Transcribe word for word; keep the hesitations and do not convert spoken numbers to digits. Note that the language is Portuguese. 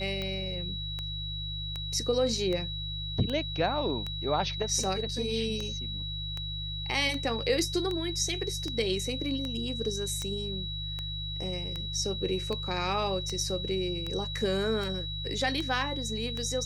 é... psicologia. Que legal! Eu acho que deve ser Só interessantíssimo. Que... É, então, eu estudo muito, sempre estudei, sempre li livros, assim, é, sobre Foucault, sobre Lacan. Já li vários livros e eu